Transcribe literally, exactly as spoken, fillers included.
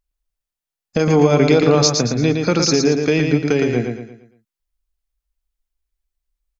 Ev werger rast e, lê pir zêde pey bi pey re.